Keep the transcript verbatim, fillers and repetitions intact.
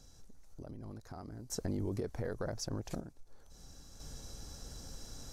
Let me know in the comments, and you will get paragraphs in return.